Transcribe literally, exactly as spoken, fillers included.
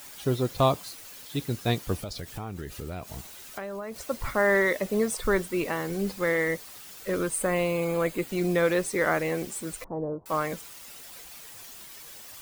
Scherzo talks. She can thank Professor Condry for that one. I liked the part, I think it was towards the end, where it was saying, like, if you notice your audience is kind of falling